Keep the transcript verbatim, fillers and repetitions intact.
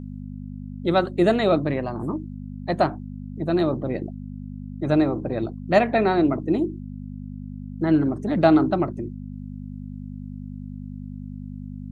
ಇವಾಗ ಇದನ್ನ ಇವಾಗ ಬರೆಯಲ್ಲ ನಾನು, ಆಯ್ತಾ? ಇದನ್ನ ಇವಾಗ ಬರೆಯಲ್ಲ, ಇದನ್ನ ಇವಾಗ ಬರೆಯಲ್ಲ. ಡೈರೆಕ್ಟ್ ಆಗಿ ನಾನೇನ್ ಮಾಡ್ತೀನಿ, ನಾನೇನ್ ಮಾಡ್ತೀನಿ ಡನ್ ಅಂತ ಮಾಡ್ತೀನಿ.